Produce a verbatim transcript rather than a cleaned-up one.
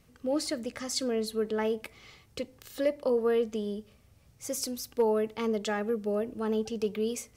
Most of the customers would like to flip over the systems board and the driver board one hundred eighty degrees.